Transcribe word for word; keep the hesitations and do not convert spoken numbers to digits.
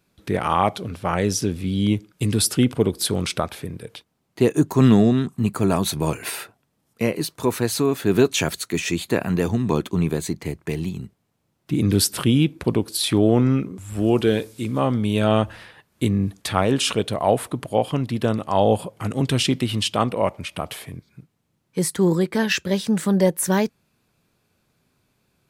der Art und Weise, wie Industrieproduktion stattfindet. Der Ökonom Nikolaus Wolf. Er ist Professor für Wirtschaftsgeschichte an der Humboldt-Universität Berlin. Die Industrieproduktion wurde immer mehr in Teilschritte aufgebrochen, die dann auch an unterschiedlichen Standorten stattfinden. Historiker sprechen von der zweiten